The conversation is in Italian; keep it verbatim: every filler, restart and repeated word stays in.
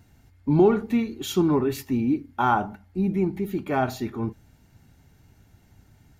Molti sono restii ad identificarsi con